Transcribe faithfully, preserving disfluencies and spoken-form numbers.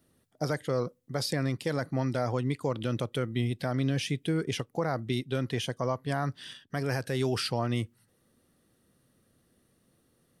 ezekről beszélnénk, kérlek mondd el, hogy mikor dönt a többi hitelminősítő, és a korábbi döntések alapján meg lehet-e jósolni